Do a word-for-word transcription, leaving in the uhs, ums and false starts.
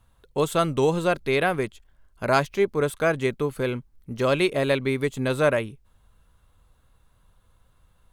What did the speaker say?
ਉਹ ਸੰਨ ਦੋ ਹਜ਼ਾਰ ਤੇਰਾਂ ਵਿੱਚ ਰਾਸ਼ਟਰੀ ਪੁਰਸਕਾਰ ਜੇਤੂ film 'Jolly L L B' ਵਿੱਚ ਨਜ਼ਰ ਆਈ।